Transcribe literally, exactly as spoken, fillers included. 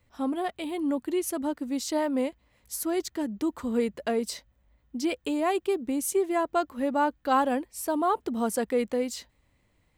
हमरा एहन नौकरीसभक विषयमे सोचि कऽ दुख होइत अछि जे एआई के बेसी व्यापक होयबाक कारण समाप्त भऽ सकैत अछि।